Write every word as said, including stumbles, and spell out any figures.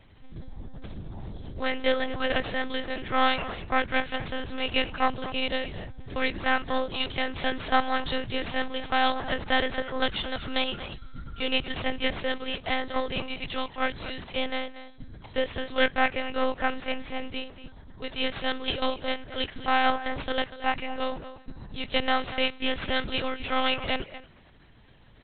When dealing with assemblies and drawings, part references may get complicated. For example, you can send someone to the assembly file as that is a collection of mates. You need to send the assembly and all the individual parts used in it. This is where Pack and Go comes in handy. With the assembly open, click File and select Pack and Go. You can now save the assembly or drawing and